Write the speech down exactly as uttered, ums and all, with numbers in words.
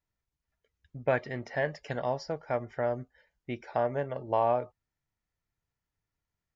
But intent can also come from the common law